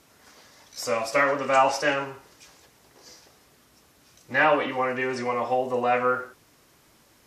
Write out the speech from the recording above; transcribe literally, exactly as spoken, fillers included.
So I'll start with the valve stem. Now what you want to do is you want to hold the lever